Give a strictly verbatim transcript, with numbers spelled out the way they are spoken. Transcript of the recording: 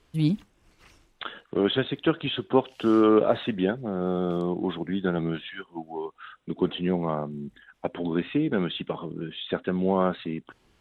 Oui. Euh, c'est un secteur qui se porte euh, assez bien euh, aujourd'hui dans la mesure où euh, nous continuons à, à progresser, même si par euh, certains mois c'est